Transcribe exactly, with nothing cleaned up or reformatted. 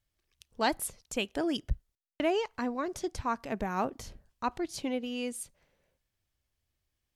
Let's take the leap. Today, I want to talk about opportunities